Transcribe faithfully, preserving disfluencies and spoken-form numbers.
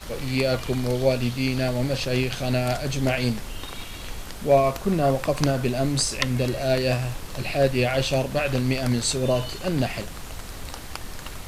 وإياكم ووالدينا ومشايخنا أجمعين. وكنا وقفنا بالأمس عند الآية الحادية عشر بعد المئة من سورة النحل.